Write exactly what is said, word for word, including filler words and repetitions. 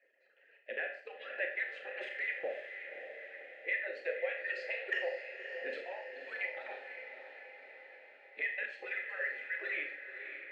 And that's the one that gets most people. Is that when this handle is all the way up, and this lever is released,